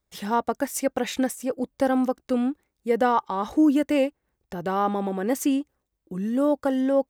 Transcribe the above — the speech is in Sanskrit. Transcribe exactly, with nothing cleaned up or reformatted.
अध्यापकस्य प्रश्नस्य उत्तरं वक्तुं यदा आहूयते तदा मम मनसि उल्लोकल्लोकं